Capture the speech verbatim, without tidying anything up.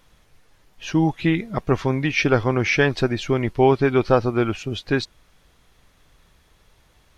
Suki approfondisce la conoscenza di suo nipote dotato dello suo stesso